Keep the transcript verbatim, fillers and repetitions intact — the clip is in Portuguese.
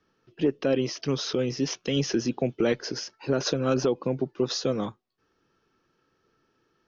Interpretar instruções extensas e complexas relacionadas ao campo profissional.